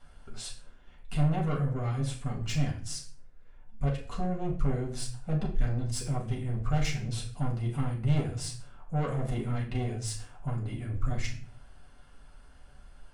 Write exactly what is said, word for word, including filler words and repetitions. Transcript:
can never arise from chance, but clearly proves a dependence of the impressions on the ideas, or of the ideas on the impression.